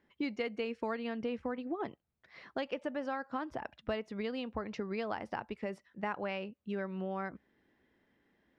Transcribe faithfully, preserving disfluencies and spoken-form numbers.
You did day forty on day forty-one. Like, it's a bizarre concept, but it's really important to realize that, because that way you are more